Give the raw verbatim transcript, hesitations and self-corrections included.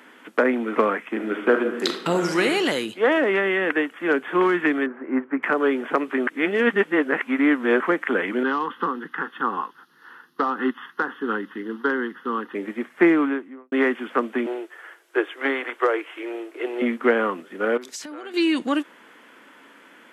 Spain was like in the seventies. Oh, really? Yeah, yeah, yeah. It's, you know, tourism is, is becoming something... You knew it did very quickly. I mean, they are starting to catch up. But it's fascinating and very exciting because you feel that you're on the edge of something that's really breaking in new grounds, you know? So what have you... What have